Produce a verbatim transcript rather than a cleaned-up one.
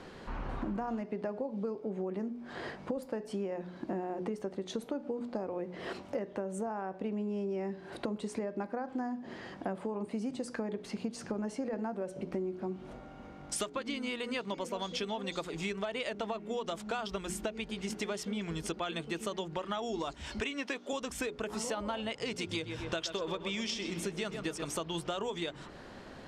Данный педагог был уволен по статье триста тридцать шесть пункт два. Это за применение, в том числе однократное, форм физического или психического насилия над воспитанником. Совпадение или нет, но по словам чиновников, в январе этого года в каждом из ста пятидесяти восьми муниципальных детсадов Барнаула приняты кодексы профессиональной этики. Так что вопиющий инцидент в детском саду здоровья